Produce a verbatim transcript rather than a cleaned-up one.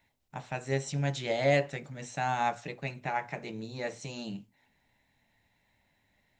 a fazer assim uma dieta e começar a frequentar a academia assim.